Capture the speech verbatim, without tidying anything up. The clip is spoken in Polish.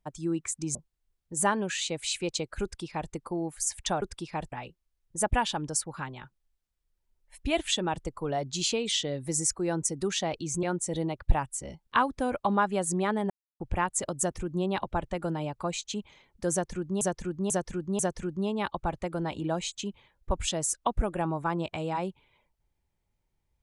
U X Design. Zanurz się w świecie krótkich artykułów z wczoraj. Zapraszam do słuchania. W pierwszym artykule dzisiejszy, wyzyskujący duszę i zmieniający rynek pracy, autor omawia zmianę na rynku pracy od zatrudnienia opartego na jakości do zatrudnienia, zatrudnienia, zatrudnienia, zatrudnienia opartego na ilości poprzez oprogramowanie A I.